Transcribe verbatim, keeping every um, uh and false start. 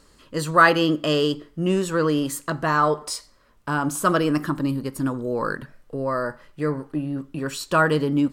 is writing a news release about um, somebody in the company who gets an award, or you're, you you're started a new